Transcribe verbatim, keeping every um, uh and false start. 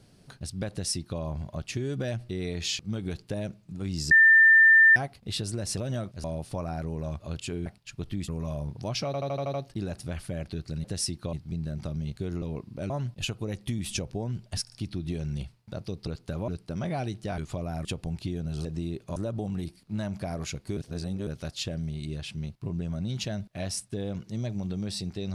Ezt beteszik a, a csőbe, és mögötte víz, és ez lesz egy anyag, ez a faláról a, a cső, és akkor tűzről a vasat, illetve fertőtlenít teszik a, mindent, ami körül van, és akkor egy tűzcsapon ez ki tud jönni. Tehát ott rötte van, rötte megállítják, ő falára csapon kijön, ez az edi, az lebomlik, nem káros a köt, ez egy tehát semmi ilyesmi probléma nincsen. Ezt én megmondom őszintén,